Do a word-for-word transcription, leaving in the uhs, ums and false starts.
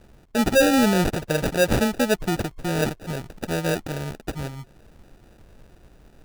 Concerning the note of that, that simply the proof of